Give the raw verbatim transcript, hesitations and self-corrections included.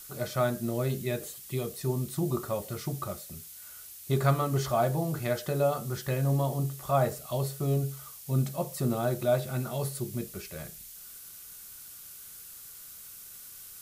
erscheint neu jetzt die Option zugekaufter Schubkasten. Hier kann man Beschreibung, Hersteller, Bestellnummer und Preis ausfüllen und optional gleich einen Auszug mitbestellen.